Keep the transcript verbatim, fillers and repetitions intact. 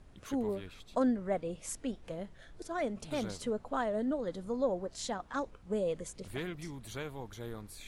poor, unready speaker, but I intend drzewo. to acquire a knowledge of the law which shall outweigh this defect. Wielbił drzewo, grzejąc